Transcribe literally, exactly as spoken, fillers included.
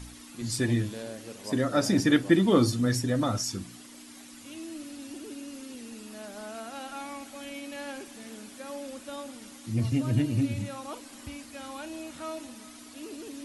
Seria, seria, assim, seria perigoso, mas seria massa. إنا أعطيناك الكوثر فصل لربك وانحر